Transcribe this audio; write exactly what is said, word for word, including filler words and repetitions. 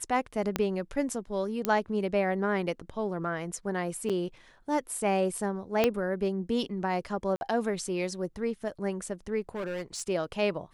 expect that of being a principle you'd like me to bear in mind at the polar mines when I see, let's say, some laborer being beaten by a couple of overseers with three-foot lengths of three-quarter inch steel cable.